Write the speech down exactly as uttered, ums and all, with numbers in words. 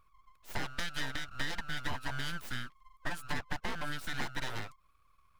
ਸਾਡੀ ਜਿਹੜੀ ਡੇਢ ਬੀਘਾ ਜ਼ਮੀਨ ਸੀ, ਉਸ ਦਾ ਪਤਾ ਨਹੀਂ ਸੀ ਲੱਗ ਰਿਹਾ।